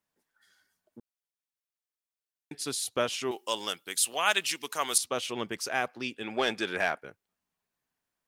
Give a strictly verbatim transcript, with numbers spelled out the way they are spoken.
To Special Olympics. Why did you become a Special Olympics athlete and when did it happen?